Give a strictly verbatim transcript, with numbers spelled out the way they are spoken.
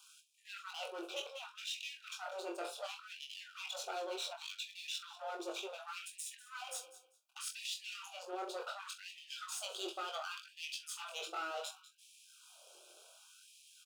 It would take me a wish if it wasn't the flagrant and outrageous violation of international norms of human rights and civil rights, especially as these norms are contrary to the Helsinki Final Act of nineteen seventy-five.